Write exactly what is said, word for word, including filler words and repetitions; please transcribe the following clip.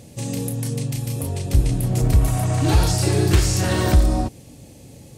Lost to the sound.